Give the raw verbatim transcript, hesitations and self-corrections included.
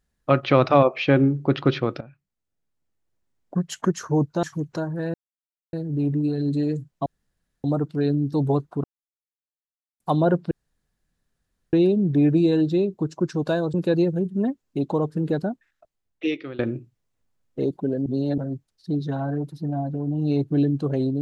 और चौथा ऑप्शन कुछ कुछ होता है। कुछ कुछ होता होता है। D D L J. अमर प्रेम तो बहुत पुरा। अमर प्रेम, डी डी एल जे, कुछ कुछ होता है। ऑप्शन क्या दिया भाई तुमने? एक और ऑप्शन क्या था? एक विलन। एक विलन नहीं है भाई, किसी जा रहे हो किसी ना आ रहे हो, नहीं एक विलन तो है ही नहीं।